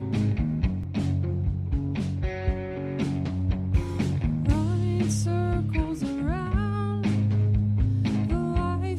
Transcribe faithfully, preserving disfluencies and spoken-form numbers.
Running circles around the life